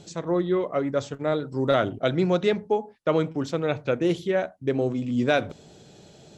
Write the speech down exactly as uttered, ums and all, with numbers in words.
desarrollo habitacional rural. Al mismo tiempo, estamos impulsando una estrategia de movilidad.